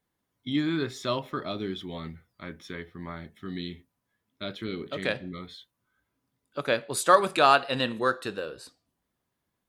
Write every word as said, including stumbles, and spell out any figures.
Either the self or others one, I'd say for my for me. That's really what changed Okay. the most. Okay. Well, start with God and then work to those.